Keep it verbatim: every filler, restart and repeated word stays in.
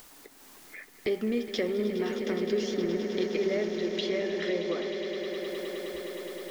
Edmé Camille Martin Daucigny est élève de Pierre Reyvoy.